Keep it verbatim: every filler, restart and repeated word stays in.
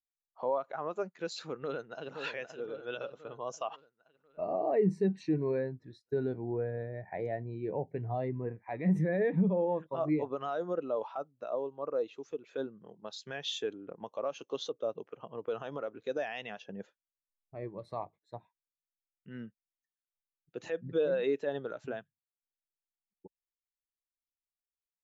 هو عامة كريستوفر نولان اغلب الحاجات اللي بيعملها فيلمها صح. اه انسبشن وانترستيلر ويعني اوبنهايمر حاجات فاهم هو اه فظيع. اوبنهايمر لو حد اول مرة يشوف الفيلم وما سمعش ال... ما قراش القصة بتاعت أوبنها- اوبنهايمر قبل كده يعاني عشان يفهم. هيبقى صعب صح. امم بتحب بتحب ايه تاني من الافلام؟